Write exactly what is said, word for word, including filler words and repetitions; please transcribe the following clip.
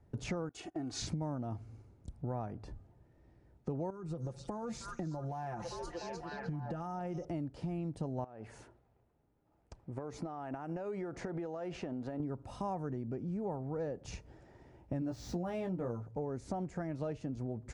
The church in Smyrna write, the words of the first and the last who died and came to life. Verse nine, I know your tribulations and your poverty, but you are rich. And the slander, or as some translations will